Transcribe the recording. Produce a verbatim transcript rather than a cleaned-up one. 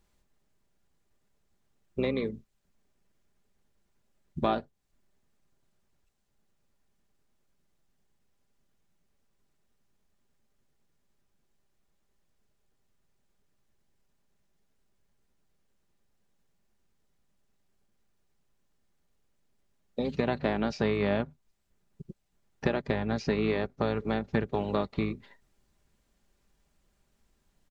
नहीं नहीं, बात। नहीं, तेरा कहना सही है। तेरा कहना सही है, पर मैं फिर कहूंगा कि